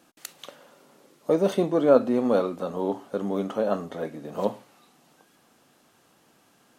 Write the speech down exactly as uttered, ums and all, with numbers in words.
Oeddech chi'n bwriadu ymweld â nhw er mwyn rhoi anrheg iddyn nhw?